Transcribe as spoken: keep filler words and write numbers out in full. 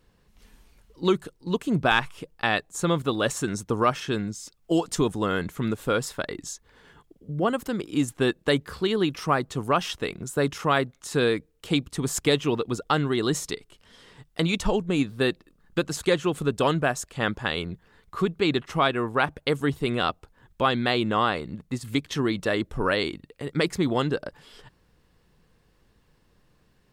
Luke, looking back at some of the lessons the Russians ought to have learned from the first phase, one of them is that they clearly tried to rush things. They tried to keep to a schedule that was unrealistic. And you told me that, that the schedule for the Donbass campaign could be to try to wrap everything up by May ninth, this Victory Day parade. And it makes me wonder,